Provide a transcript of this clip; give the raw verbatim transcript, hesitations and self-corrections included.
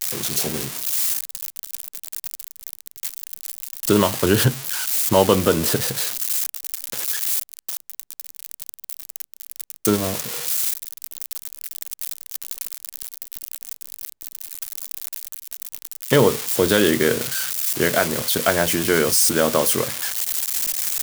我是聪明，真的吗？我觉得猫笨笨的，真的吗？因为我我家有一个有一个按钮，就按下去就有饲料倒出来。